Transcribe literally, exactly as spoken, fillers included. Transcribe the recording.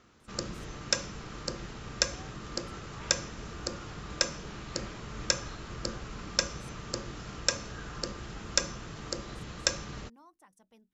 นอกจากจะเป็น